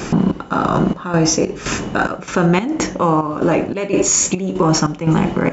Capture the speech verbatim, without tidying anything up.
um, how I say f- uh, ferment or like let it sleep or something like right